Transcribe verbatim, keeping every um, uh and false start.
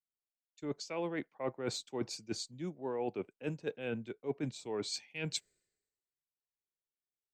to accelerate progress towards this new world of end-to-end open source hands